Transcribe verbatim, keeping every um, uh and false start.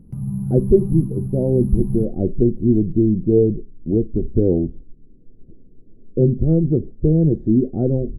I think he's a solid pitcher. I think he would do good with the Phils. In terms of fantasy, I don't